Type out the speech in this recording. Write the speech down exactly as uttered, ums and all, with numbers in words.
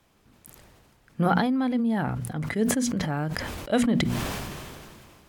Nur einmal im Jahr, am kürzesten Tag, öffnet die